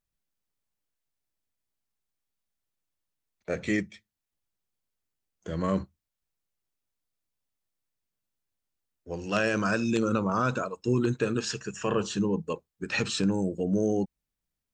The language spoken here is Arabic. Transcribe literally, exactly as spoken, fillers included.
اكيد. تمام. والله يا معلم انا معاك على طول. انت نفسك تتفرج شنو بالضبط؟ بتحب شنو؟ غموض؟